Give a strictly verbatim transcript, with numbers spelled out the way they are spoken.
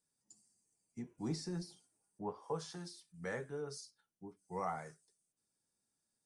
It whistles, whooshes, beggars would write.